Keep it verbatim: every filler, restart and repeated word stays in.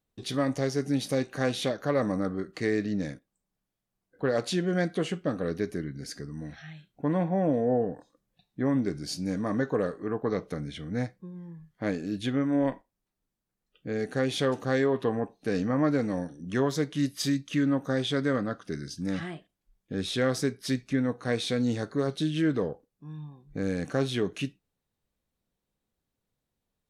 一番大切にしたい会社から学ぶ経営理念。これアチーブメント出版から出てるんですけども、はい、この本を読んでですね、まあ目から鱗だったんでしょうね。うん、はい。自分も、えー、会社を変えようと思って、今までの業績追求の会社ではなくてですね、はい、えー、幸せ追求の会社にひゃくはちじゅうど、うん、えー、舵を切